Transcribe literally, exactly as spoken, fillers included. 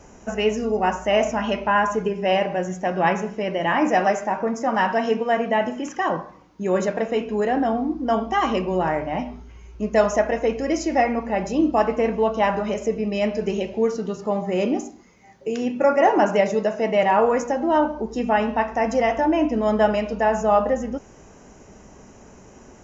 Às vezes o acesso a repasse de verbas estaduais e federais, ela está condicionado à regularidade fiscal. E hoje a prefeitura não não está regular, né? Então, se a prefeitura estiver no CADIM, pode ter bloqueado o recebimento de recurso dos convênios e programas de ajuda federal ou estadual, o que vai impactar diretamente no andamento das obras e do